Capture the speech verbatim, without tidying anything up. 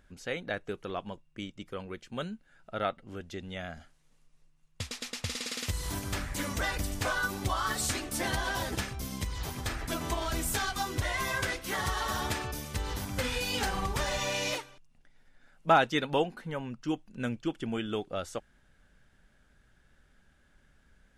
ផ្សេងដែលទើបត្រឡប់មកពីទីក្រុង Richmond រដ្ឋ Virginia Direct from Washington The Voice of America វី អូ เอ បាទជាដំបូងខ្ញុំជួបនឹងជួបជាមួយលោកសុក